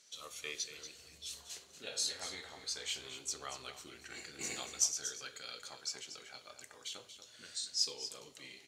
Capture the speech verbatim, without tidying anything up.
our face and everything. Yes, you're having a conversation and it's around like food and drink and it's not necessarily like a conversation that we have at the doorstep. Yes. So that would be